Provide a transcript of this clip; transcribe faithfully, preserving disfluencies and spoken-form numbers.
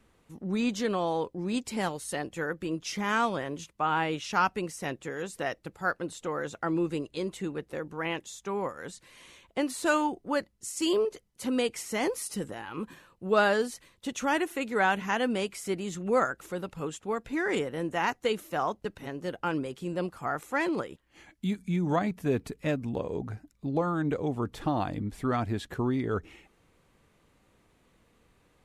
regional retail center being challenged by shopping centers that department stores are moving into with their branch stores. And so what seemed to make sense to them was to try to figure out how to make cities work for the post-war period, and that they felt depended on making them car-friendly. You, you write that Ed Logue learned over time throughout his career